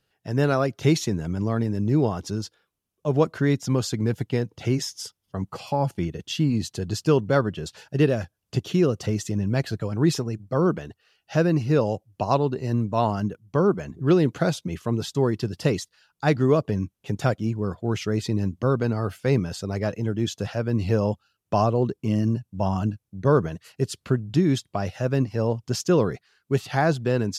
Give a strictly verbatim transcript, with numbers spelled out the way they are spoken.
And then I like tasting them and learning the nuances of what creates the most significant tastes, from coffee to cheese to distilled beverages. I did a tequila tasting in Mexico, and recently bourbon, Heaven Hill bottled in bond bourbon, really impressed me from the story to the taste. I grew up in Kentucky, where horse racing and bourbon are famous, and I got introduced to Heaven Hill bottled in bond bourbon. It's produced by Heaven Hill Distillery, which has been and